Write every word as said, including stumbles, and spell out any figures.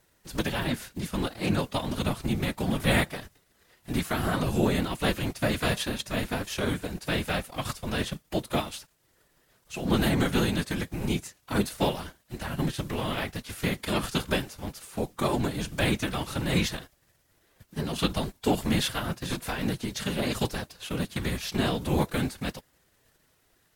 Het bedrijf die van de ene op de andere dag niet meer konden werken. En die verhalen hoor je in aflevering twee vijf zes, twee vijf zeven en twee vijf acht van deze podcast. Als ondernemer wil je natuurlijk niet uitvallen. En daarom is het belangrijk dat je veerkrachtig bent, want voorkomen is beter dan genezen. En als het dan toch misgaat, is het fijn dat je iets geregeld hebt, zodat je weer snel door kunt met